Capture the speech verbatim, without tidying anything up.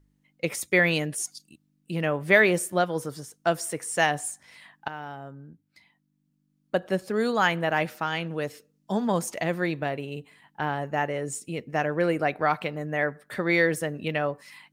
experienced, you know, various levels of, of success. Um, but the through line that I find with almost everybody uh, that is, that are really like rocking in their careers and, you know,